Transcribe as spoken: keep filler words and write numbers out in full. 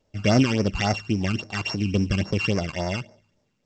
done over the past few months actually been beneficial at all?